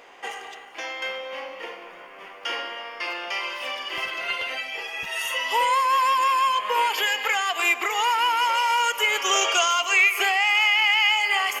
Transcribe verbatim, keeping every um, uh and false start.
Боже, правий брод від лукавий.